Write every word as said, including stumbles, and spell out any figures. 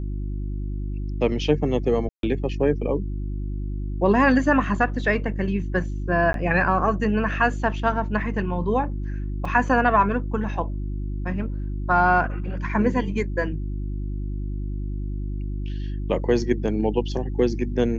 طب مش شايفة إنها تبقى مكلفة شوية في الأول؟ والله انا لسه ما حسبتش اي تكاليف، بس آه، يعني انا قصدي ان انا حاسه بشغف ناحيه الموضوع، وحاسه ان انا بعمله بكل حب، فاهم؟ فمتحمسه ليه جدا. لا كويس جدا، الموضوع بصراحة كويس جدا.